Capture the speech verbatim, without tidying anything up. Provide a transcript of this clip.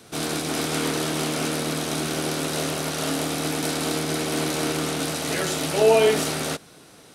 Here's some noise.